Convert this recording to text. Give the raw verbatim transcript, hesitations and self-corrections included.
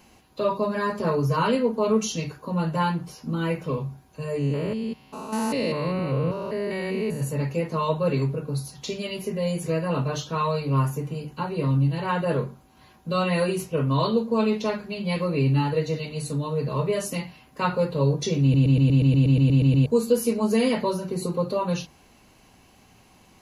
Tokom rata u zalivu poručnik komandant Michael je da se raketa obori uprkos činjenici da je izgledala baš kao i vlastiti avioni na radaru. Doneo ispravnu odluku, ali čak ni njegovi nadređeni nisu mogli da objasne kako je to učinio. Kustosi muzeja poznati su po tome što